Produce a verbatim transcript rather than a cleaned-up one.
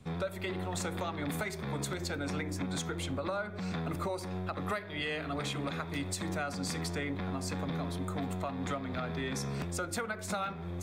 Don't forget you can also find me on Facebook or Twitter, and there's links in the description below. And of course, have a great new year, and I wish you all a happy two thousand sixteen, and I'll see if I can come up with some cool, fun drumming ideas. So until next time,